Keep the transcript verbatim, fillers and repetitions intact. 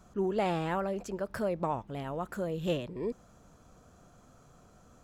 รู้แล้วแล้วจริงๆก็เคยบอกแล้วว่าเคยเห็น